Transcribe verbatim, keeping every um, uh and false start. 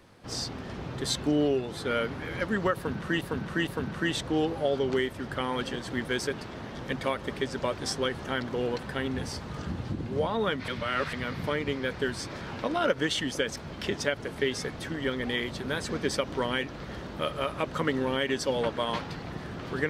To schools, uh, everywhere from pre from pre from preschool all the way through colleges. We visit and talk to kids about this lifetime goal of kindness. While I'm collaborating, I'm finding that there's a lot of issues that kids have to face at too young an age, and that's what this upride, uh, uh, upcoming ride is all about. We're going